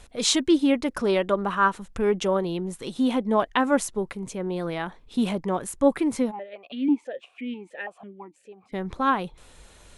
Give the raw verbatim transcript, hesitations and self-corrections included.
It should be here declared on behalf of poor John Ames that he had not ever spoken to Amelia. He had not spoken to her in any such phrase as her words seemed to imply.